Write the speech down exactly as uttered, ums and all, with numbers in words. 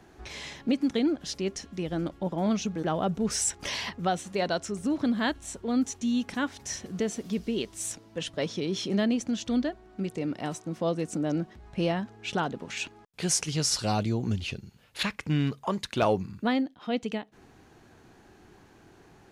Mittendrin steht deren orange-blauer Bus. Was der da zu suchen hat und die Kraft des Gebets bespreche ich in der nächsten Stunde mit dem ersten Vorsitzenden Per Schladebusch. Christliches Radio München. Fakten und Glauben. Mein heutiger